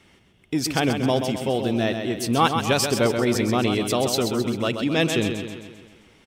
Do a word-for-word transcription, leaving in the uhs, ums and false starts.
is kind of multifold in that it's not just about raising money. It's also, Ruby, like you mentioned,